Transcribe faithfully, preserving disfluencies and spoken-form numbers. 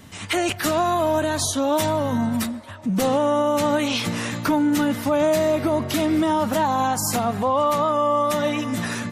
El corazón, voy como el fuego que me abraza, voy